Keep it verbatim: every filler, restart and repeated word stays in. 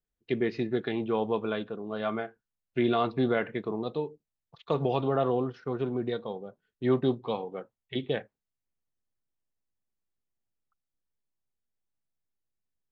के बेसिस पे कहीं जॉब अप्लाई करूंगा, या मैं फ्रीलांस भी बैठ के करूंगा, तो उसका बहुत बड़ा रोल सोशल मीडिया का होगा, यूट्यूब का होगा। ठीक है।